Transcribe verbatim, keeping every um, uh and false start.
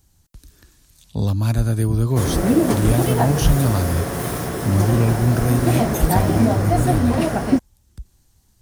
La Mare de Déu d'agost, diada molt senyalada, madura algun raïmet i cal una ramadada.